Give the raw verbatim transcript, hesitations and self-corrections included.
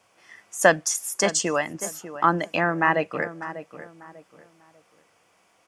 Substituents on the aromatic group.